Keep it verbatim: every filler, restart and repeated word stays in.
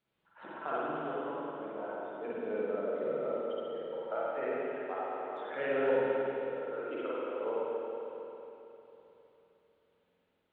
Saludos, ¿no? ¿Verdad? El presidente de la Nación, una persona muy importante, parte del consejero, ministro de Federico, sobre todo